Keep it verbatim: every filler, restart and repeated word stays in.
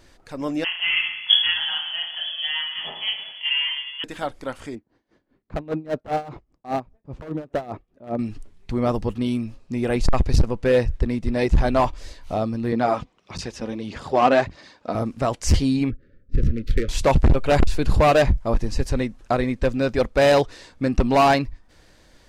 Canlyniad i'ch argraff chi? Canlyniad da a perfformiad da. Um, Dwi'n meddwl bod ni'n ni reit hapus efo be dyn ni wedi wneud heno um, yn lŷn â sut ar ni chwarae um, fel tîm. Sut ar ni trio stopio Gresfydd chwarae a wedyn sut ar ni, ar ni defnyddio'r bêl, mynd ymlaen.